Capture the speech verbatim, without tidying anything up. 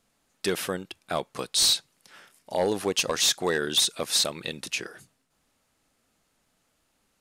different outputs, all of which are squares of some integer.